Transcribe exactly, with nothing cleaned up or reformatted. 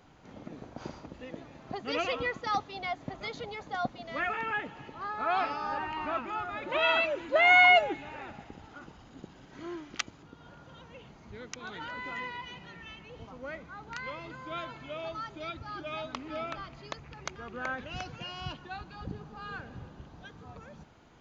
Position no, no. yourself, Ines. Position yourself, Ines. Wait, wait, wait. Oh. Oh. Go, go, Mike. Sling, sling. You're fine. Right. Wait. Close, close, close, close, close. She was coming up. Go, Black. Go, go too far.